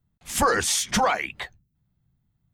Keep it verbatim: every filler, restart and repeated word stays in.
First strike.